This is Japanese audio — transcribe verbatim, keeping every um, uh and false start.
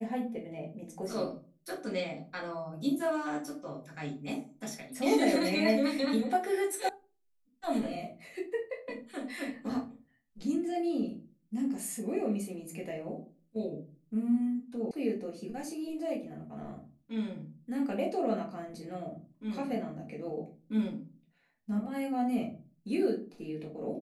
入ってるね、三越。そう。ちょっとね、あの、銀座はちょっと高いね。確かに。そうだよね。一泊二日だもんね。あ、銀座になんかすごいお店見つけたよ。おう。うーんと、というと東銀座駅なのかな。うん。なんかレトロな感じのうん。カフェなんだけど、うん。名前がね、ユーっていうところ